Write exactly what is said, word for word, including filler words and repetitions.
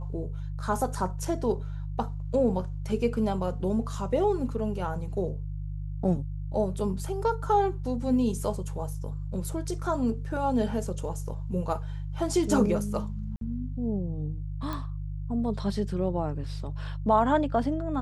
같고 가사 자체도 막, 어, 막 되게 그냥 막 너무 가벼운 그런 게 아니고 어. 어, 좀 생각할 부분이 있어서 좋았어. 어, 솔직한 표현을 해서 좋았어. 뭔가 현실적이었어. 음. 음. 헉, 한번 다시 들어봐야겠어. 말하니까 생각나.